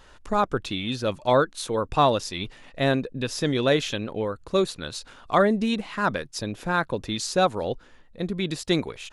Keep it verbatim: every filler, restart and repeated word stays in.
Properties of arts or policy, and dissimulation or closeness are indeed habits and faculties several and to be distinguished.